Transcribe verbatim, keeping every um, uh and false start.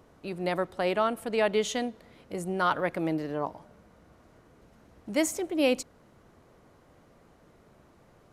you've never played on for the audition is not recommended at all. This timpani